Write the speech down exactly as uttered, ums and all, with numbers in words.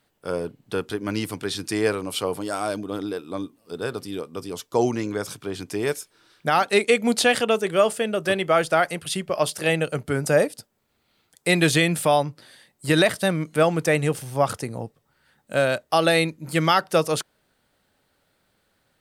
uh, de manier van presenteren of zo. Van ja, hij moet dan, dan, uh, dat, hij, dat hij als koning werd gepresenteerd. Nou, ik, ik moet zeggen dat ik wel vind dat Danny Buis daar in principe als trainer een punt heeft. In de zin van, je legt hem wel meteen heel veel verwachting op. Uh, alleen, je maakt dat als